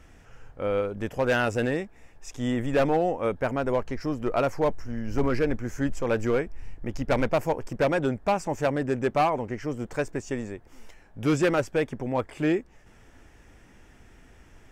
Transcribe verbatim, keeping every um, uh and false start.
euh, des trois dernières années, ce qui évidemment euh, permet d'avoir quelque chose de à la fois plus homogène et plus fluide sur la durée, mais qui permet, pas qui permet de ne pas s'enfermer dès le départ dans quelque chose de très spécialisé. Deuxième aspect qui est pour moi clé,